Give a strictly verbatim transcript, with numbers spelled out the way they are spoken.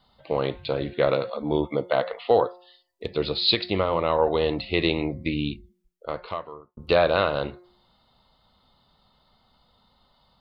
point, uh, you've got a, a movement back and forth. If there's a sixty mile an hour wind hitting the uh, cover dead on,